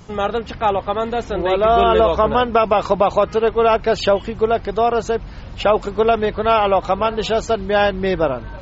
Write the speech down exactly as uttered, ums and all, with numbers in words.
مردم چه علاقمند هستند والا علاقمند به خب به خاطر گل هر کس شوقی گل که داره شوق گل میکنه علاقمندش هستن میاین میبرن